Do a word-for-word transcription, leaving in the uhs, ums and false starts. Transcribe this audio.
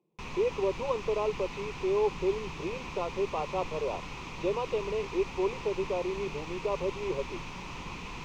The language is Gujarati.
એક વધુ અંતરાલ પછી તેઓ ફિલ્મ ડ્રીમ્સ સાથે પાછા ફર્યા, જેમાં તેમણે એક પોલીસ અધિકારીની ભૂમિકા ભજવી હતી.